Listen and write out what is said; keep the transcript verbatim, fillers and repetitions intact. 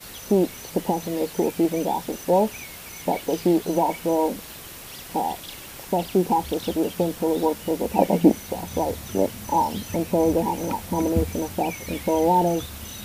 heat to potentially make cool fusion gases work, but the heat is also uh, expressed heat toxicity of things really works as a type of heat stress, right? Yep. Um, and so you're having that combination effect, and so a lot of